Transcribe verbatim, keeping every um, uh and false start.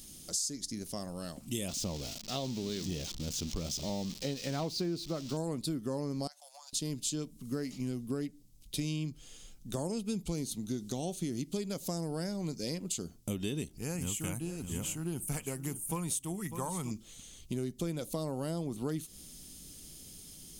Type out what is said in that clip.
a sixty the final round. Yeah, I saw that. Unbelievable. Yeah, that's impressive. Um, and, and I'll say this about Garland, too. Garland and Michael won the championship. Great, you know, great team. Garland's been playing some good golf here. He played in that final round at the amateur. Oh, did he? Yeah, he okay. sure did. He yeah. sure did. In fact, that good funny story. Garland, you know, he played in that final round with Ray